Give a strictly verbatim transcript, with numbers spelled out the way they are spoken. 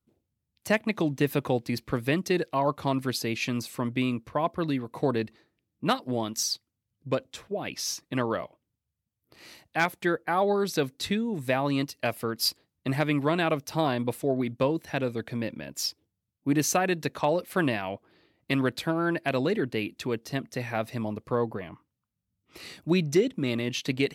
Technical difficulties prevented our conversations from being properly recorded not once, but twice in a row. After hours of two valiant efforts and having run out of time before we both had other commitments, we decided to call it for now and return at a later date to attempt to have him on the program. We did manage to get